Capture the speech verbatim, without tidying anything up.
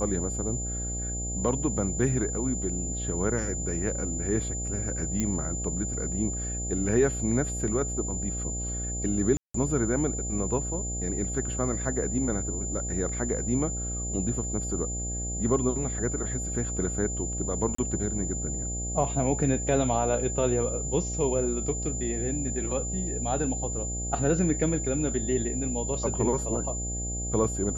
ايطاليا مثلا، برضو بنبهر قوي بالشوارع الضيقه اللي هي شكلها قديم مع التبليط القديم، اللي هي في نفس الوقت تبقى نظيفه. اللي بيلفت نظري دايما النظافه، يعني الفكره مش معنى ان حاجه قديمه انها تبقى، لا، هي الحاجه قديمه ونظيفه في نفس الوقت. دي برضو من الحاجات اللي بحس فيها اختلافات، وبتبقى برضو بتبهرني جدا يعني. اه احنا ممكن نتكلم على ايطاليا بقى. بص، هو الدكتور بيرن دلوقتي ميعاد المحاضرة، احنا لازم نكمل كلامنا بالليل لان الموضوع طب شدني خلاص، ما بصراحة. خلاص يبقى